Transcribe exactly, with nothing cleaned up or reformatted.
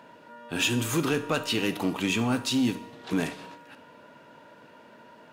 Je ne voudrais pas tirer de conclusion hâtive, mais